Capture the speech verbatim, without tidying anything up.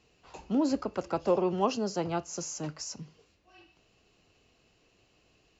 музыка под которую можно заняться сексом